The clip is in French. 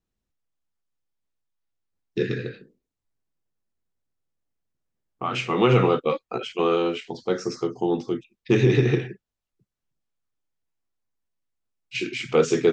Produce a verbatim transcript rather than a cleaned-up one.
Ah, je sais pas, moi, j'aimerais pas. Ah, je, je pense pas que ça serait trop mon truc. Je, je suis pas assez